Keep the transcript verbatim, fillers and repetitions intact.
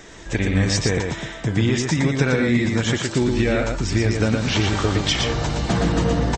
trinaeste Vijesti jutra iz našeg studija Zvijezdan Živković.